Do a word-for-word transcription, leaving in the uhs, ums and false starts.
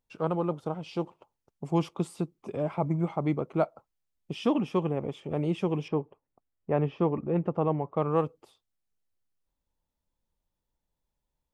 ش- انا بقول لك بصراحه الشغل ما فيهوش قصه آه، حبيبي وحبيبك، لا. الشغل شغل يا باشا. يعني ايه شغل؟ شغل يعني الشغل انت طالما قررت